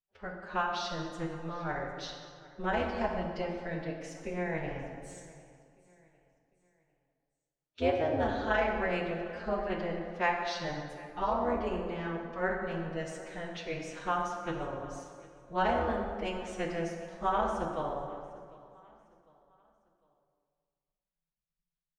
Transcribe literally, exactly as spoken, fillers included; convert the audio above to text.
precautions in March might have a different experience. Given the high rate of COVID infections already now burdening this country's hospitals, Weiland thinks it is plausible